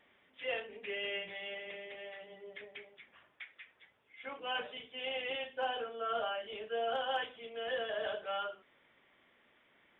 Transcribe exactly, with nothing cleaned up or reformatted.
Cemre şu karşıki tarlayı da kime kal?